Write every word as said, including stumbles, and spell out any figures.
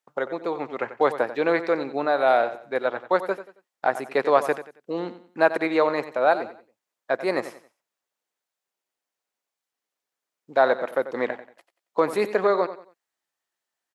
preguntas con sus respuestas. Yo no he visto ninguna de las, de las respuestas, así que esto va a ser un, una trivia honesta. Dale, ¿la tienes? Dale, perfecto, mira. Consiste el juego